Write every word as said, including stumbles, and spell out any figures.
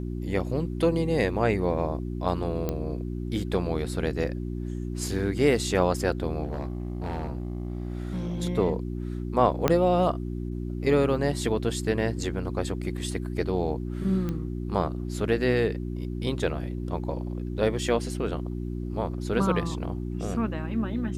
いや、本当にね、舞は、あのーいいと思うよ、それで。すげえ幸せやと思うわ。うん。ちょっへと、まあ、俺はいろいろね、仕事してね、自分の会社を大きくしていくけど、うん。まあ、それでいいいんじゃない？なんか、だいぶ幸せそうじゃん。まあ、それぞれやしまな。うあ、そん。うだよ。今、今